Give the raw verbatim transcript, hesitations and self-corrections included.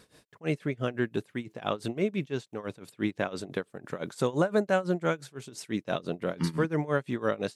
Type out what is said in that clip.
twenty-three hundred to three thousand, maybe just north of three thousand different drugs. So eleven thousand drugs versus three thousand drugs. Mm-hmm. Furthermore, if you were on a